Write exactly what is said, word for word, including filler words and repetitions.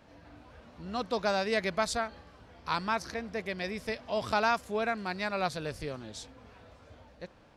Noto cada día que pasa a más gente que me dice ojalá fueran mañana las elecciones.